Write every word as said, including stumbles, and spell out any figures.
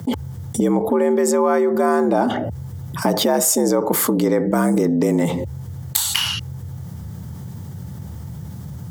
ye mukulembeze wa Uganda akyasinze okufugira ebbanga eddene.